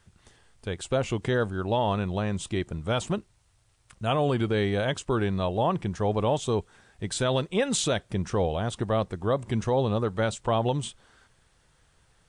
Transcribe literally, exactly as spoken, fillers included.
Take special care of your lawn and landscape investment. Not only do they uh, expert in uh, lawn control, but also excel in insect control. Ask about the grub control and other pest problems